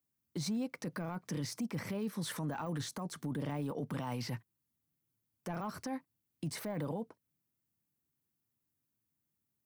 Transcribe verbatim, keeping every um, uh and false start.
zie ik de karakteristieke gevels van de oude stadsboerderijen oprijzen. Daarachter, iets verderop,